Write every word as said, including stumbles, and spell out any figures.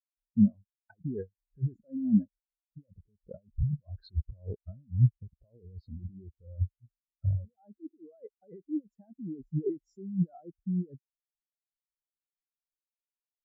you know, idea, because it's dynamic. Yeah, but the I P box is probably, I don't know, it's probably has something to do with, uh, uh, I think you're right. I think what's happening is it's seeing the I P at